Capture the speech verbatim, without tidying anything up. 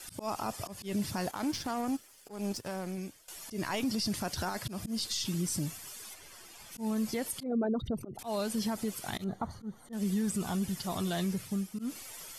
vorab auf jeden Fall anschauen und ähm, den eigentlichen Vertrag noch nicht schließen. Und jetzt gehen wir mal noch davon aus, ich habe jetzt einen absolut seriösen Anbieter online gefunden.